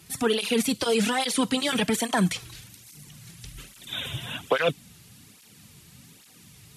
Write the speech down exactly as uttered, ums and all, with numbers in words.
por el ejército de Israel. Su opinión, representante. Bueno,